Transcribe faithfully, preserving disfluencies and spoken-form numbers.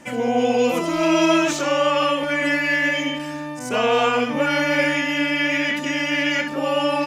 父子圣灵三位一体同